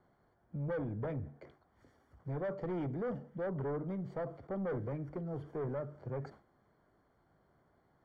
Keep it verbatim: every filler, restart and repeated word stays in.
møllbenk. Det var trivelig da bror min satt på møllbenken og spela trekkspill.